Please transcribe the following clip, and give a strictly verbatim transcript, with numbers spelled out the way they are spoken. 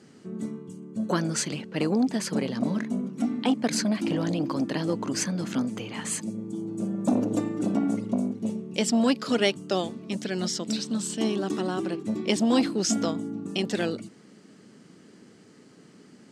Cuando se les pregunta sobre el amor, hay personas que lo han encontrado cruzando fronteras. Es muy correcto entre nosotros, no sé la palabra, es muy justo entre